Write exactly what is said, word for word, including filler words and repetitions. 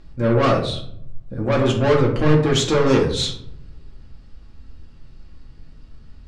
There was. And what is more to the point, there still is.